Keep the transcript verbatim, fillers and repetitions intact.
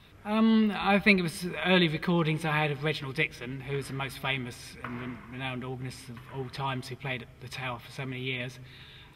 Um, I think it was early recordings I had of Reginald Dixon, who is the most famous and renowned organist of all times, who played at the Tower for so many years.